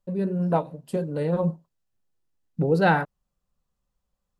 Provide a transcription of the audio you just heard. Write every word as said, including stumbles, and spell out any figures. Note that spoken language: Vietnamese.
Viên đọc chuyện đấy không? Bố già.